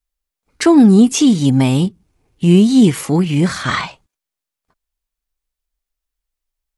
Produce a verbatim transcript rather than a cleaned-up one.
仲尼既以梅，鱼亦浮于海。